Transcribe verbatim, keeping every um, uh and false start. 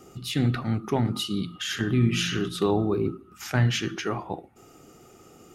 敬腾撞击使律师则为藩士之后。